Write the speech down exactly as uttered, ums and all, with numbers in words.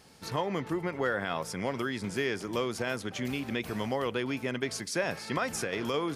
Home Improvement Warehouse, and one of the reasons is that Lowe's has what you need to make your Memorial Day weekend a big success. You might say Lowe's